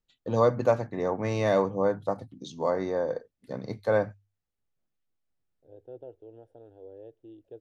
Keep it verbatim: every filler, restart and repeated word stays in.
الهوايات بتاعتك اليومية أو الهوايات بتاعتك الأسبوعية، يعني إيه الكلام؟ آه، تقدر تقول مثلا هواياتي كذا